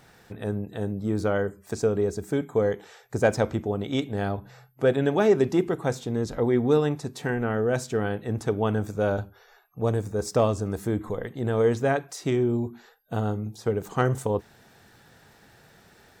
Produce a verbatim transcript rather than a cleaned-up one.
and, and use our facility as a food court, because that's how people want to eat now. But in a way, the deeper question is, are we willing to turn our restaurant into one of the one of the stalls in the food court? You know, or is that too um, sort of harmful?